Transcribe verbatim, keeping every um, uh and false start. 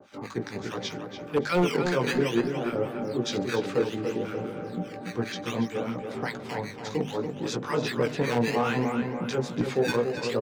Je kan ook heel veel ook zo heel veel British Columbia Francophone School Board is a project I think online just before